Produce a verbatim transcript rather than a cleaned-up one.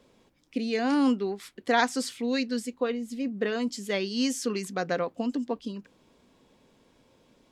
criando traços fluidos e cores vibrantes. É isso, Luiz Badaró? Conta um pouquinho.